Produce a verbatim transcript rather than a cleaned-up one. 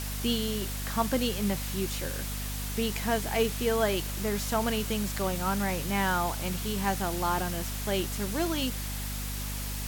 the company in the future, because I feel like there's so many things going on right now and he has a lot on his plate to really